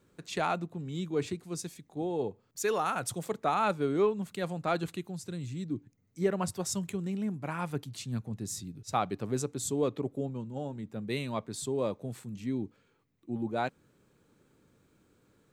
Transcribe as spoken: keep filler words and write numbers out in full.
chateado comigo, achei que você ficou, sei lá, desconfortável, eu não fiquei à vontade, eu fiquei constrangido. E era uma situação que eu nem lembrava que tinha acontecido, sabe? Talvez a pessoa trocou o meu nome também, ou a pessoa confundiu o lugar.